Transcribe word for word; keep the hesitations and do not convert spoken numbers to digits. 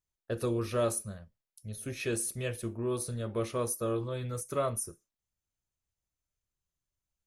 Эта ужасная, несущая смерть угроза не обошла стороной иностранцев.